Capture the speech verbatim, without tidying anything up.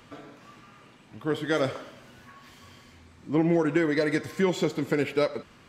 Of course, we got a little more to do. We got to get the fuel system finished up.